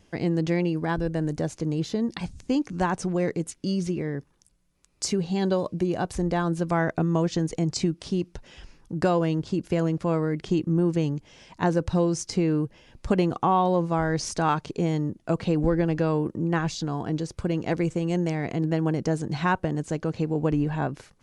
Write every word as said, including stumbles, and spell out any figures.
in the journey rather than the destination, I think that's where it's easier to handle the ups and downs of our emotions and to keep going, keep failing forward, keep moving, as opposed to putting all of our stock in, okay, we're going to go national and just putting everything in there. And then when it doesn't happen, it's like, okay, well, what do you have